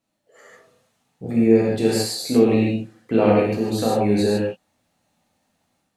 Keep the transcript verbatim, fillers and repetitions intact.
We were just slowly plodding through some user